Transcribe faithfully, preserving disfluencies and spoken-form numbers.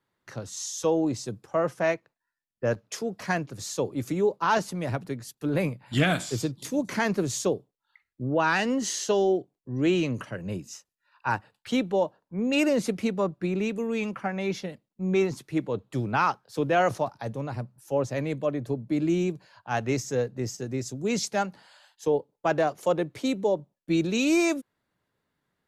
because soul is perfect. There are two kinds of soul. If you ask me, I have to explain. Yes. There's two kinds of soul. One soul reincarnates. Uh, people, millions of people believe reincarnation, millions of people do not. So therefore, I do not have force anybody to believe uh, this, uh, this, uh, this wisdom. So, but uh, for the people believe